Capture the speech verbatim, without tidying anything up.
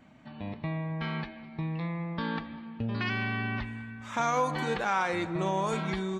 How could I ignore you?